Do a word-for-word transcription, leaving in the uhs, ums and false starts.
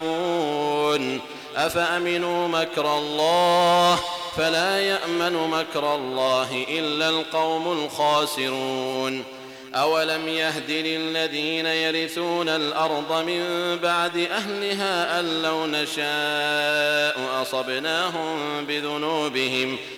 أفأمنوا مكر الله فلا يأمن مكر الله إلا القوم الخاسرون أولم يهد للذين يرثون الأرض من بعد أهلها أن لو نشاء أصبناهم بذنوبهم